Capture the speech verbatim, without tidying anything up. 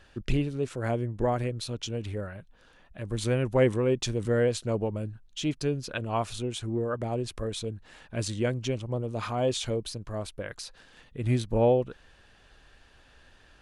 repeatedly for having brought him such an adherent, and presented Waverley to the various noblemen, chieftains, and officers who were about his person as a young gentleman of the highest hopes and prospects, in whose bold